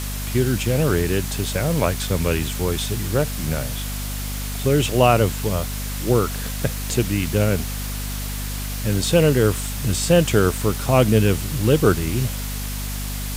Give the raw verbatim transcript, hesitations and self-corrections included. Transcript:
computer generated to sound like somebody's voice that you recognize. So there's a lot of uh, work to be done. And the Senator, the Center for Cognitive Liberty